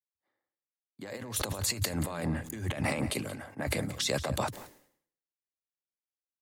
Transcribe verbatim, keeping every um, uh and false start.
ja edustavat siten vain yhden henkilön näkemyksiä tapahtumista.